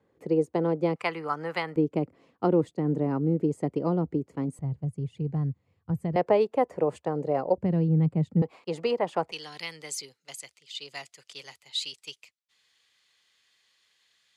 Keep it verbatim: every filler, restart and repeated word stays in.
részben adják elő a növendékek a Rost Andrea Művészeti Alapítvány szervezésében. A szerepeiket Rost Andrea operaénekesnő és Béres Attila rendező vezetésével tökéletesítik.